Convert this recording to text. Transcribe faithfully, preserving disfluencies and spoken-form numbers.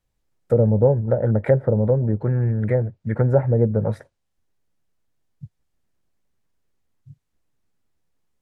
في رمضان؟ لا، المكان في رمضان بيكون جامد، بيكون زحمة جدا أصلا.